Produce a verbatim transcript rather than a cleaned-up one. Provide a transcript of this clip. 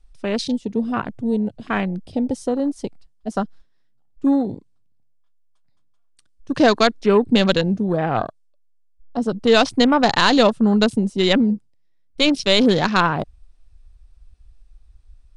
For jeg synes jo, du har, du en, har en kæmpe selvindsigt. Altså, du, du kan jo godt joke med, hvordan du er. Altså, det er også nemmere at være ærlig over for nogen, der sådan siger, jamen, det er en svaghed, jeg har.